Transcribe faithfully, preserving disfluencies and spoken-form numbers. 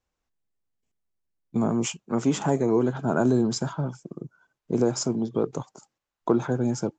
ما مش ما فيش حاجة بيقول لك احنا هنقلل المساحة ف- ايه اللي هيحصل بالنسبة للضغط؟ كل حاجة تانية ثابتة.